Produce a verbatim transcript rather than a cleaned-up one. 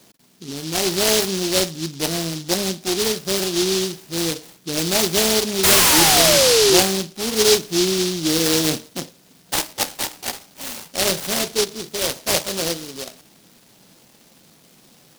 Le major nous a dit bon, bon pour le service. Le major nous a dit bon, bon pour les filles. Elle chante tout ça.